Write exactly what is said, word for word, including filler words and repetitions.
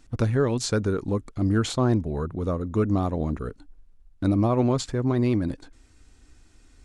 But the Herald said that it looked a mere signboard without a good motto under it, and the motto must have my name in it.